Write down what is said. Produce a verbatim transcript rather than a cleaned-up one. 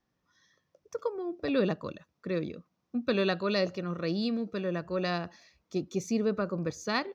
Esto es como un pelo de la cola, creo yo. Un pelo de la cola del que nos reímos, un pelo de la cola que, que sirve para conversar